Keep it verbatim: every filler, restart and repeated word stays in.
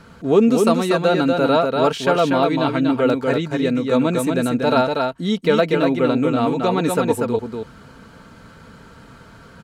ಒಂದು ಸಮಯದ ನಂತರ ವರ್ಷಳ ಮಾವಿನ ಹಣ್ಣುಗಳ ಖರೀದಿಯನ್ನು ಗಮನಿಸಿದ ನಂತರ ಈ ಕೆಳಗಿನವುಗಳನ್ನು ನಾವು ಗಮನಿಸಬಹುದು.